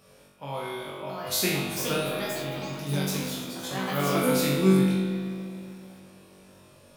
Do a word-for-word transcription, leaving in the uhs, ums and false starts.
og, øh, og, og se en forbedring i de her ting, som gør, at man ser en udvikling.